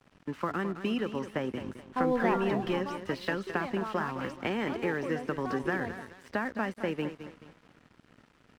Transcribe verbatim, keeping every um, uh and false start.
For unbeatable savings, from premium gifts to show-stopping flowers and irresistible desserts, start by saving